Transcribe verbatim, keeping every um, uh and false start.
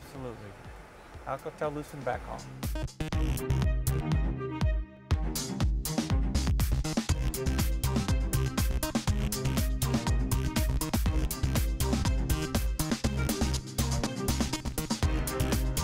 Absolutely. Alcatel loosen back on.